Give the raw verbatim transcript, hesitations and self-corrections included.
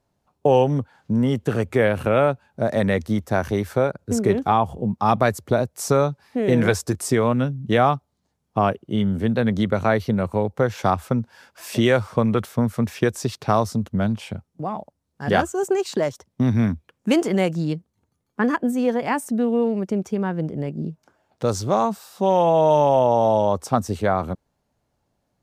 um niedrigere äh, Energietarife. Es mhm. geht auch um Arbeitsplätze, mhm. Investitionen. Ja, äh, im Windenergiebereich in Europa schaffen vierhundertfünfundvierzigtausend Menschen. Wow, na, ja. das ist nicht schlecht. Mhm. Windenergie. Wann hatten Sie Ihre erste Berührung mit dem Thema Windenergie? Das war vor zwanzig Jahren.